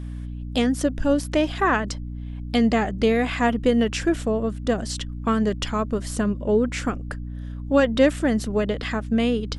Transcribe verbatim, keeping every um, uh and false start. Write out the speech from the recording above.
And suppose they had, and that there had been a trifle of dust on the top of some old trunk, what difference would it have made?